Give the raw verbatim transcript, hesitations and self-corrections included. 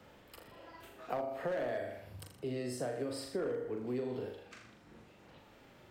Our prayer is that your Spirit would wield it.